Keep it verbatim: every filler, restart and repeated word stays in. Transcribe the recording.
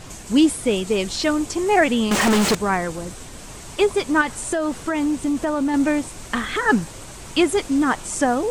We say they have shown temerity in coming to Briarwood. Is it not so, friends and fellow members? Ahem! Is it not so?